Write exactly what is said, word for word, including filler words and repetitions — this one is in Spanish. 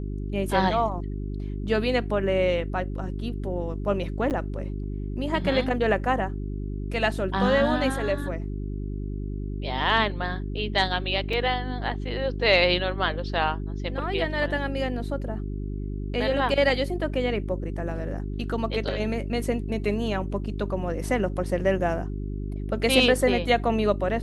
Y dice, Ay. no, yo vine por le, pa, aquí por, por mi escuela, pues. Mi hija uh-huh. que le cambió la cara, que la soltó ah. de una y se le fue. Mi alma, y tan amiga que eran así de ustedes y normal, o sea, no sé por qué. No, ella no era tan amiga de nosotras. Ella lo que era, yo siento que ella era hipócrita, la verdad. Y como que también me, me, me tenía un poquito como de celos por ser delgada. Porque sí, siempre se sí. metía conmigo por eso.